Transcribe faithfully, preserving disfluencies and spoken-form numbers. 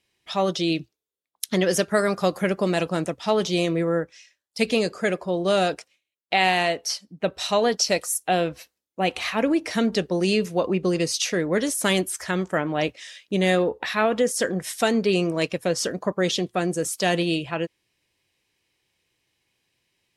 anthropology, and it was a program called Critical Medical Anthropology. And we were taking a critical look at the politics of like, how do we come to believe what we believe is true? Where does science come from? Like, you know, how does certain funding, like if a certain corporation funds a study, how does